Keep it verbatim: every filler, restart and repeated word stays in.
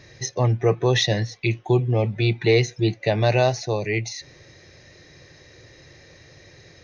Based on proportions, it could not be placed with cameras or rigs.